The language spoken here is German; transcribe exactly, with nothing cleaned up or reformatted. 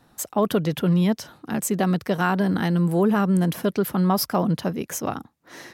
Das Auto detoniert, als sie damit gerade in einem wohlhabenden Viertel von Moskau unterwegs war.